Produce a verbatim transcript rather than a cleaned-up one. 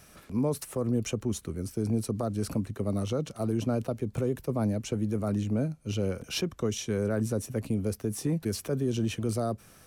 Most w formie przepustu, więc to jest nieco bardziej skomplikowana rzecz, ale już na etapie projektowania przewidywaliśmy, że szybkość realizacji takiej inwestycji jest wtedy, jeżeli się go za